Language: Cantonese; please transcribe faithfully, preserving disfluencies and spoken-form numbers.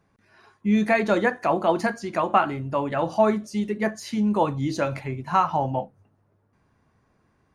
預計在一九九七至九八年度有開支的一千個以上其他項目